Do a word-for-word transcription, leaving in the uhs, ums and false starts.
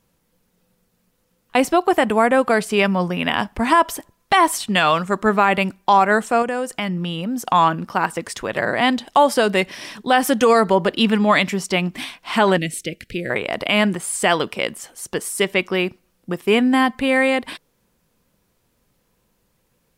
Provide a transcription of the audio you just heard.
I spoke with Eduardo Garcia Molina, perhaps best known for providing otter photos and memes on Classics Twitter, and also the less adorable but even more interesting Hellenistic period, and the Seleucids, specifically within that period.